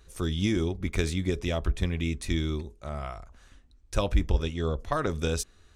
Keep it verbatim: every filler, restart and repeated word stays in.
for you because you get the opportunity to uh, tell people that you're a part of this.